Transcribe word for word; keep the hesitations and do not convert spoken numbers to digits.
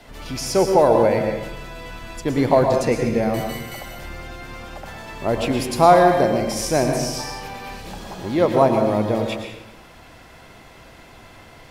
He's so far away. It's going to be hard to take him down. Raichu is tired. That makes sense. Well, you have Lightning Rod, don't you?